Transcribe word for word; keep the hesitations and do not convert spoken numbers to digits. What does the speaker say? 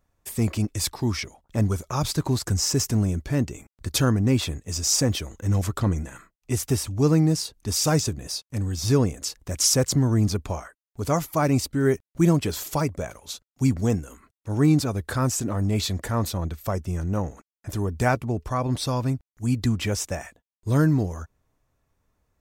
Thinking is crucial, and with obstacles consistently impending, determination is essential in overcoming them. It's this willingness, decisiveness, and resilience that sets Marines apart. With our fighting spirit, we don't just fight battles, we win them. Marines are the constant our nation counts on to fight the unknown. And through adaptable problem solving, we do just that. Learn more